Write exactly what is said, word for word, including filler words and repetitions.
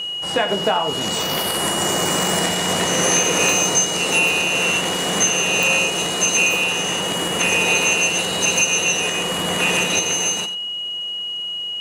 seven thousandths.